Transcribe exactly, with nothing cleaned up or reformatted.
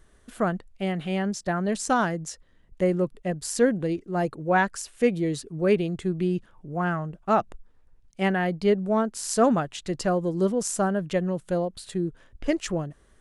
front and hands down their sides. They looked absurdly like wax figures waiting to be wound up. And I did want so much to tell the little son of General Phillips to pinch one.